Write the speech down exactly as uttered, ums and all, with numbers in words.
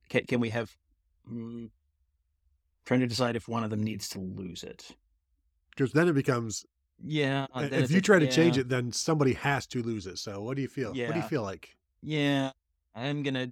Can, can we have... Mm, trying to decide if one of them needs to lose it. Because then it becomes... Yeah. If you a, try to yeah. change it, then somebody has to lose it. So what do you feel? Yeah. What do you feel like? Yeah. I'm going to